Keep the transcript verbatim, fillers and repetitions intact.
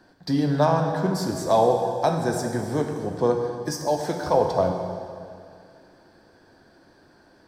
Die im nahen Künzelsau ansässige Wirtgruppe ist auch für Krautheim